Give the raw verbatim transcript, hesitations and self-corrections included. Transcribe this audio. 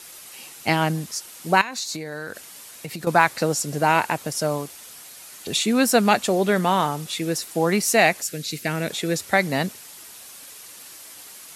And last year, if you go back to listen to that episode, she was a much older mom. She was forty-six when she found out she was pregnant.